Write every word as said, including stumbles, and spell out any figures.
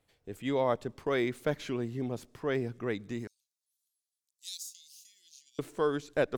If you are to pray effectually, you must pray a great deal. Yes, he hears you the first at the